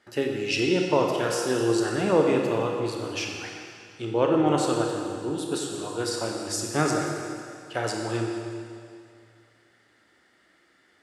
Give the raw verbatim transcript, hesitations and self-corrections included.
ویژه پادکست روزنه آویاتار میزبان شما. این بار به مناسبت نوروز به سراغ سایمون استیفنز رفتیم که از مهم